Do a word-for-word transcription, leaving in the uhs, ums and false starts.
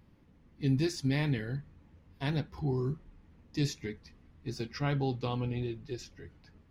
In this manner, Anuppur District is a tribal dominated district.